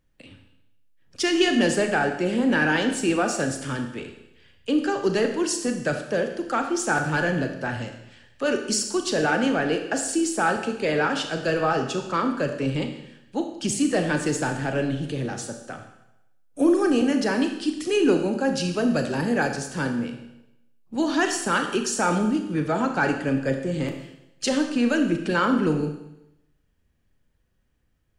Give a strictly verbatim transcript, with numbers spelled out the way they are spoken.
चलिए अब नजर डालते हैं नारायण सेवा संस्थान पे। इनका उदयपुर स्थित दफ्तर तो काफी साधारण लगता है, पर इसको चलाने वाले अस्सी साल के कैलाश अग्रवाल जो काम करते हैं वो किसी तरह से साधारण नहीं कहला सकता। उन्होंने न जाने कितने लोगों का जीवन बदला है राजस्थान में। वो हर साल एक सामूहिक विवाह कार्यक्रम करते हैं जहां केवल विकलांग लोगों